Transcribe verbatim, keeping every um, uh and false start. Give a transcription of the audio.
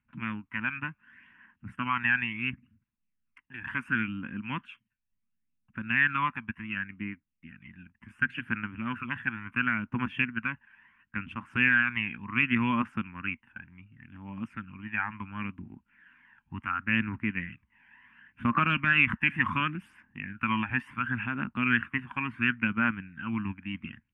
والكلام ده. بس طبعا يعني ايه، خسر الماتش. فالنهايه ان هو كانت بت يعني بي يعني بتستكشف ان في الاول وفي الاخر ان طلع توماس شيلبي ده كان شخصيه يعني اوريدي هو اصلا مريض، فاهمني؟ يعني هو اصلا اوريدي عنده مرض و... وتعبان وكده يعني. فقرر بقى يختفي خالص، يعني انت لو لاحظت في اخر حلقه قرر يختفي خالص ويبدا بقى من اول وجديد يعني.